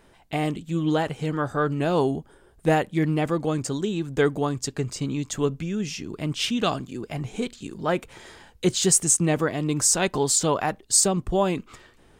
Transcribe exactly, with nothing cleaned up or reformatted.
and you let him or her know that you're never going to leave, they're going to continue to abuse you and cheat on you and hit you. Like, it's just this never-ending cycle. So at some point,